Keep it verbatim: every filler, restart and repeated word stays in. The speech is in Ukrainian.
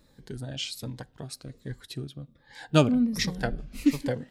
Ти знаєш, це не так просто, як, як хотілося б. Добре, ну, що в тебе? Що в тебе?